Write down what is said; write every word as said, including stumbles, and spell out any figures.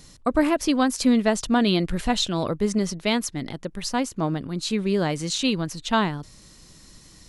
Or perhaps he wants to invest money in professional or business advancement at the precise moment when she realizes she wants a child.